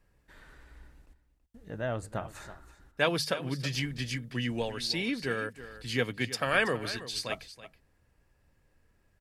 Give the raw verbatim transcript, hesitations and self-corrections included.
Yeah, that was tough. That was tough. Did you did you were you well received, or did you have a good time, or was it just like